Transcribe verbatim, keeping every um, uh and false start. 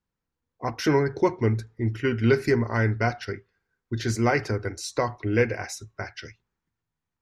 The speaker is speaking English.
Optional equipment include lithium-ion battery, which is lighter than stock lead-acid battery.